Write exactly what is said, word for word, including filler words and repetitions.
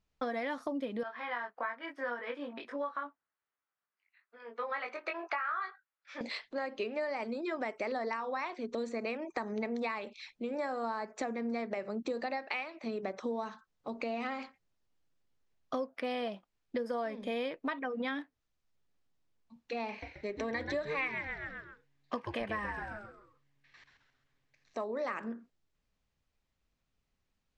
Giờ đấy là không thể được hay là quá cái giờ đấy thì bị thua không? Ừm, tôi nghĩ là chắc chắn có á. Rồi kiểu như là nếu như bà trả lời lâu quá thì tôi sẽ đếm tầm năm giây. Nếu như ờ, sau năm giây bà vẫn chưa có đáp án thì bà thua. Ok ha? Ok, được rồi, Ừ. thế bắt đầu nhá. Ok, thì tôi nói trước ha. Ok bà. Tủ lạnh.